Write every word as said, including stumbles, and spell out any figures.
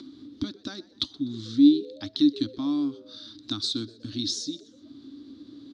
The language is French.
peut-être trouver à quelque part dans ce récit